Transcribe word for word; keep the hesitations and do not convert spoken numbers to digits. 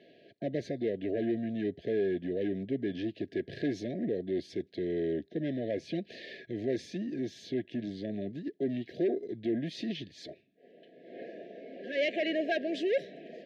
ambassadeur du Royaume-Uni auprès du Royaume de Belgique, étaient présents lors de cette euh, commémoration. Voici ce qu'ils en ont dit au micro de Lucie Gilson. Raya Kalenova, bonjour.